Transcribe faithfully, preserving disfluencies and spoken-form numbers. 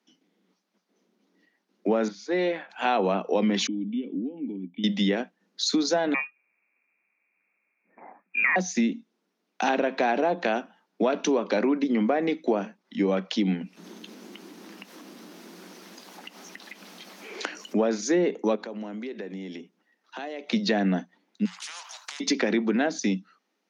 Wazee hawa wameshuhudia uongo dhidi ya Suzana. Basi haraka haraka watu wakarudi nyumbani kwa Yoakimu. Wazee wakamwambia Danieli, "Haya kijana, njoo kiti karibu nasi